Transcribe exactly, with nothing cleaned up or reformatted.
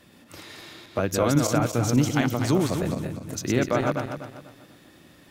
Bald sollen es das nicht einfach so verwenden. Das Ehepaar hat